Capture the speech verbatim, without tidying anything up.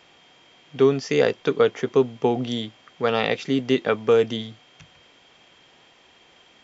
don't say I took a triple bogey when I actually did a birdie